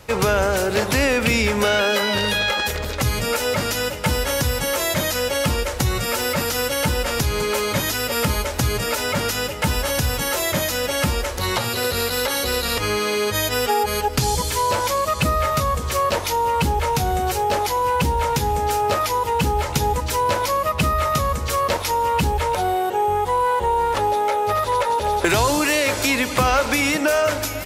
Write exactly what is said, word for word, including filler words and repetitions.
देवीमा रौरे कृपा बिना